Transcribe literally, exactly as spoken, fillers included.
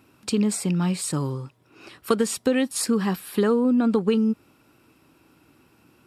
emptiness in my soul, for the spirits who have flown on the wing